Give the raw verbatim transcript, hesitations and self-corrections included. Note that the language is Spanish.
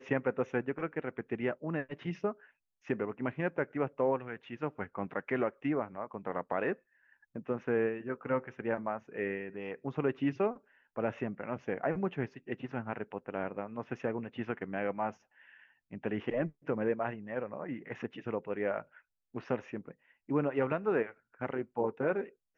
siempre. Entonces yo creo que repetiría un hechizo siempre, porque imagínate, activas todos los hechizos, pues ¿contra qué lo activas, no? Contra la pared. Entonces yo creo que sería más eh, de un solo hechizo para siempre, no sé. Hay muchos hechi- hechizos en Harry Potter, la verdad. No sé si hay algún hechizo que me haga más inteligente o me dé más dinero, ¿no? Y ese hechizo lo podría usar siempre. Y bueno, y hablando de Harry Potter,